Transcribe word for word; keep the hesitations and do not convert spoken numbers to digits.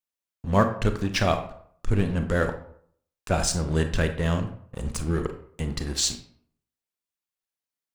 Mark took the chop, put it in a barrel, fastened the lid tight down, and threw it into the sea.